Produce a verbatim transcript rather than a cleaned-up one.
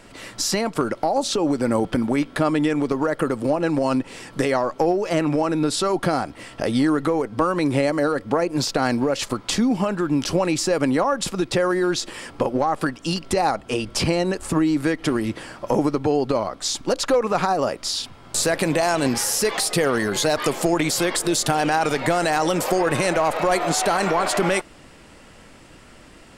Samford also with an open week, coming in with a record of one and one. They are oh and one in the SoCon. A year ago at Birmingham, Eric Breitenstein rushed for two hundred twenty-seven yards for the Terriers, but Wofford eked out a ten three victory over the Bulldogs. Let's go to the highlights. Second down and six, Terriers at the forty-six, this time out of the gun. Allen, forward handoff. Breitenstein wants to make